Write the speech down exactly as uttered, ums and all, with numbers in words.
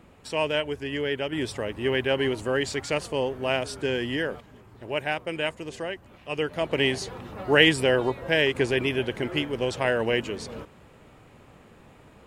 Saw that with the U A W strike. The U A W was very successful last uh, year. And what happened after the strike? Other companies raised their pay because they needed to compete with those higher wages.